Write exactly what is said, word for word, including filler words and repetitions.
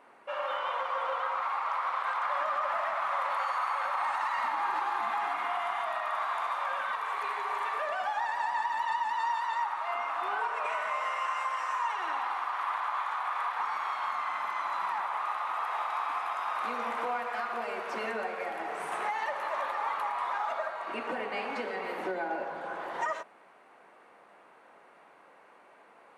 You were born that way too, I guess. You put an angel in it throughout.